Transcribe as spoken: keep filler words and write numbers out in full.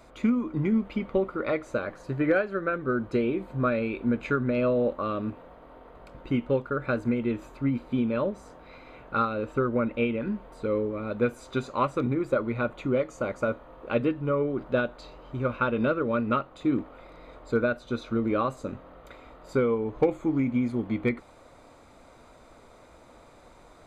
two new P-Pulcher Execs. If you guys remember, Dave, my mature male um, P-Pulcher, has mated three females. Uh, the third one ate him, so uh, that's just awesome news that we have two egg sacs. I, I did know that he had another one, not two, so that's just really awesome. So hopefully these will be big.